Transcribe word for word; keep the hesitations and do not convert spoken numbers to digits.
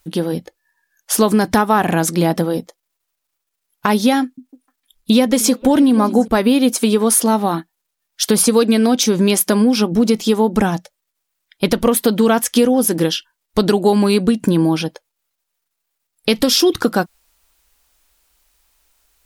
подергивает, словно товар разглядывает. А я... Я до сих пор не могу поверить в его слова, что сегодня ночью вместо мужа будет его брат. Это просто дурацкий розыгрыш, по-другому и быть не может. Это шутка как...